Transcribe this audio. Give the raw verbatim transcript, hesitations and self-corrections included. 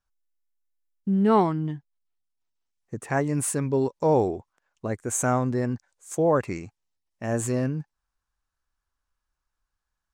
Non. Italian symbol O, like the sound in forty, as in